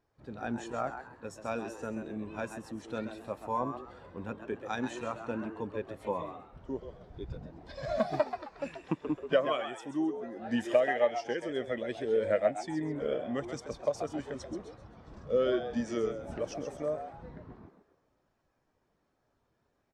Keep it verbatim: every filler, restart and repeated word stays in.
In einem Schlag, das Teil ist dann im heißen Zustand verformt und hat mit einem Schlag dann die komplette Form. Ja, mal, jetzt wo du die Frage gerade stellst und den Vergleich äh, heranziehen äh, möchtest, das passt natürlich ganz gut. Äh, diese Flaschenöffner